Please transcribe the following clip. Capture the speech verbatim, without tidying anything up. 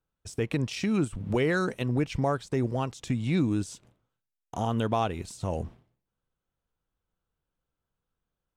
So they can choose where and which marks they want to use on their bodies. So